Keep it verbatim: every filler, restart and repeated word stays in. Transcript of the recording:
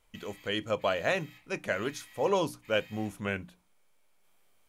of paper by hand, the carriage follows that movement.